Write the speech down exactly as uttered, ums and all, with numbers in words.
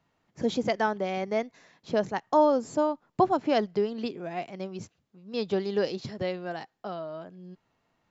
So she sat down there and then she was like, oh, so both of you are doing lit right? And then we me and Jolene look at each other and we were like, uh